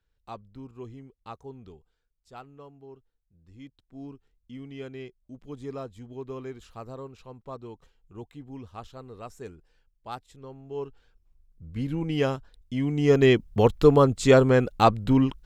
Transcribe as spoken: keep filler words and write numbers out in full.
আব্দুর রহিম আকন্দ চার নম্বর ধিতপুর ইউনিয়নে উপজেলা যুবদলের সাধারণ সম্পাদক রকিবুল হাসান রাসেল পাঁচ নম্বর বিরুনীয়া ইউনিয়নে বর্তমান চেয়ারম্যান আব্দুল